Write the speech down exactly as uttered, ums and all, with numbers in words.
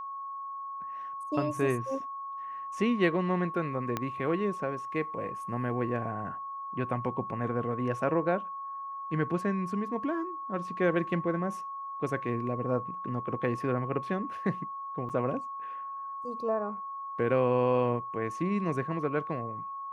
Sí, sí, sí. Entonces, sí, llegó un momento en donde dije, oye, ¿sabes qué? Pues no me voy a yo tampoco poner de rodillas a rogar. Y me puse en su mismo plan. Ahora sí que a ver quién puede más. Cosa que la verdad no creo que haya sido la mejor opción, como sabrás. Sí, claro. Pero pues sí, nos dejamos de hablar como